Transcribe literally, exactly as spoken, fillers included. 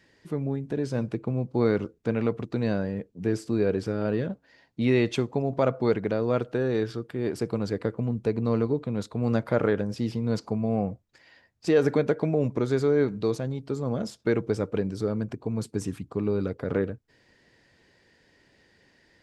Fue muy interesante como poder tener la oportunidad de, de estudiar esa área y de hecho como para poder graduarte de eso que se conoce acá como un tecnólogo, que no es como una carrera en sí, sino es como, sí, haz de cuenta como un proceso de dos añitos nomás, pero pues aprendes obviamente como específico lo de la carrera.